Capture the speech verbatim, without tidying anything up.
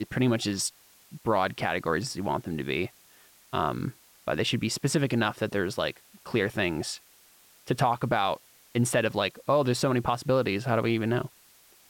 pretty much as broad categories as you want them to be. Um, but they should be specific enough that there's like clear things to talk about instead of like, oh, there's so many possibilities. How do we even know?